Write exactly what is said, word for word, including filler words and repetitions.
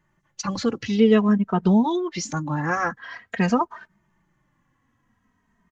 장소를 빌리려고 하니까 너무 비싼 거야. 그래서